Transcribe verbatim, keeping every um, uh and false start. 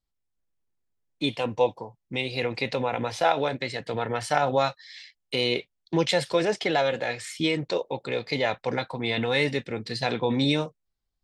y tampoco. Me dijeron que tomara más agua, empecé a tomar más agua, eh, muchas cosas que la verdad siento o creo que ya por la comida no es, de pronto es algo mío,